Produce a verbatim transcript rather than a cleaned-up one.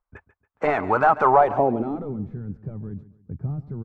And without the right home and auto insurance coverage, the cost of